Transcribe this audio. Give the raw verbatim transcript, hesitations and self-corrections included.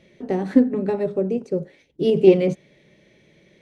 nunca mejor dicho, y tienes